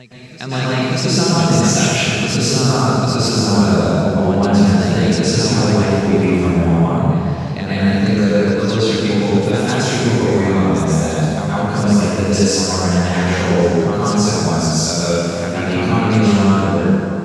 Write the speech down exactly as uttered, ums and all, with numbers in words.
And like, this is not a session, this is not, this is not a one-time thing, this is how life will be from on. And I think the closer people, the faster people realize that outcomes like this are an actual consequence of having economies run